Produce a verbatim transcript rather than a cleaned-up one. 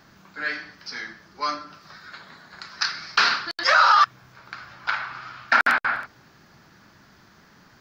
Three, two, one.